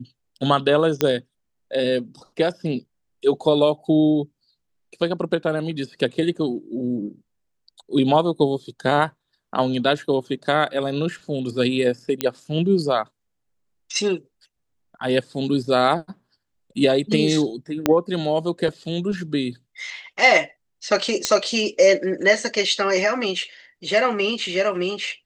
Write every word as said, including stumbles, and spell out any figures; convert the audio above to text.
Uma delas é, é porque assim, eu coloco, que foi que a proprietária me disse, que aquele que eu, o, o imóvel que eu vou ficar, a unidade que eu vou ficar, ela é nos fundos, aí é, seria fundos A. Sim. Aí é fundos A, e aí tem, o, tem o outro imóvel que é fundos B. É, só que, só que é, nessa questão aí, realmente, geralmente, geralmente,